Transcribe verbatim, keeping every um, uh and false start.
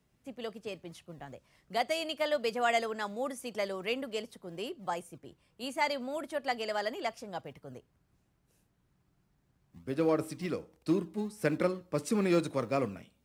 వైసీపీలోకి చేర్పించుకుంటోంది. గత ఎన్నికల్లో బెజవాడలో ఉన్న మూడు సీట్లలో రెండు గెలుచుకుంది వైసీపీ. ఈసారి మూడు చోట్ల గెలవాలని లక్ష్యంగా పెట్టుకుంది. బెజవాడ సిటీలో తూర్పు, సెంట్రల్, పశ్చిమ నియోజకవర్గాలున్నాయి.